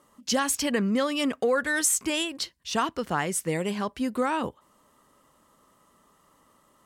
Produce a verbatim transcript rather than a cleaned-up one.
Just hit a million orders stage? Shopify's there to help you grow.